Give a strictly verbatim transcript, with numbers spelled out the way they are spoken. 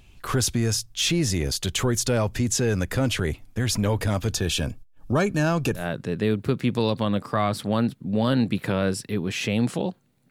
Crispiest, cheesiest Detroit-style pizza in the country. There's no competition. Right now, get... Uh, they would put people up on the cross, one, one because it was shameful